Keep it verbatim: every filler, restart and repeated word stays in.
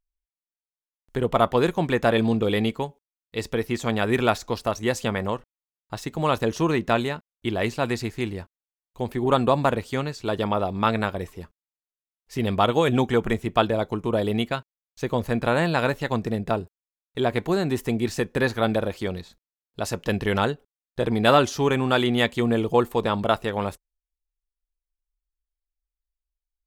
Pero para poder completar el mundo helénico, es preciso añadir las costas de Asia Menor, así como las del sur de Italia y la isla de Sicilia, configurando ambas regiones la llamada Magna Grecia. Sin embargo, el núcleo principal de la cultura helénica se concentrará en la Grecia continental, en la que pueden distinguirse tres grandes regiones: la septentrional, terminada al sur en una línea que une el Golfo de Ambracia con las